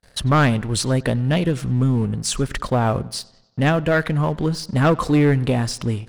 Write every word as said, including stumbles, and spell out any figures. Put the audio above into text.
His mind was like a night of moon and swift clouds, now dark and hopeless, now clear and ghastly.